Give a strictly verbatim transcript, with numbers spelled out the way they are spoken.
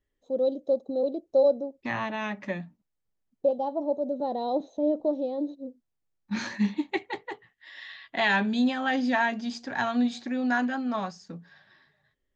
furou ele todo, comeu ele todo. Caraca. Pegava a roupa do varal, saía correndo. É, a minha, ela já destruiu, ela não destruiu nada nosso.